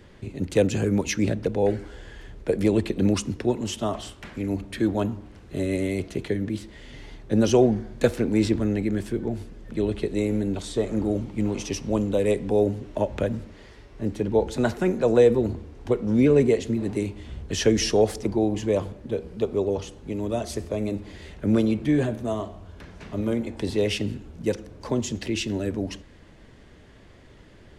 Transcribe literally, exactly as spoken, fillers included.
in terms of how much we had the ball. But if you look at the most important starts, you know, two one uh, to Cowdenbeath. And there's all different ways of winning a game of football. You look at them and their second goal, you know, it's just one direct ball up and into the box. And I think the level, what really gets me today is how soft the goals were that, that we lost. You know, that's the thing. And, and when you do have that amount of possession, your concentration levels